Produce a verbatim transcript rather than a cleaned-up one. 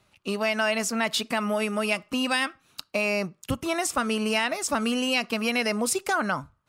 Y bueno, eres una chica muy, muy activa. Eh, ¿Tú tienes familiares, familia que viene de música o no?